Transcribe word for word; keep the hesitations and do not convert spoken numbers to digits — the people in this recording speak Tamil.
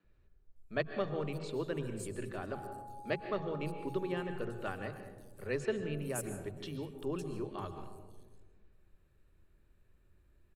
மெக்மஹோனின் சோதனையின் எதிர்காலம் மெக்மஹோனின் புதுமையான கருத்தான ரெசல்மேனியாவின் வெற்றியோ தோல்வியோ ஆகும்.